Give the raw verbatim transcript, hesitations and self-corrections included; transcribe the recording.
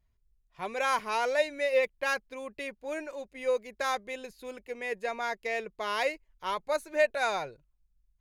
हमरा हालहिमे एकटा त्रुटिपूर्ण उपयोगिता बिल शुल्कमे जमा कयल पाइ आपस भेटल।